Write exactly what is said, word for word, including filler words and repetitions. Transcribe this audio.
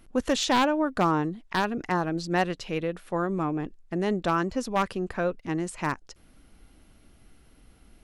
With the shadower gone, Adam Adams meditated for a moment and then donned his walking coat and his hat.